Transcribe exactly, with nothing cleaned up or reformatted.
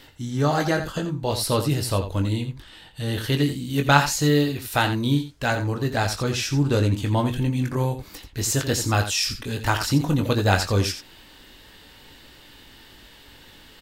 یا اگر بخوایم بازسازی حساب کنیم، خیلی یه بحث فنی در مورد دستگاه شور داریم که ما میتونیم این رو به سه قسمت تقسیم کنیم. خود دستگاه شور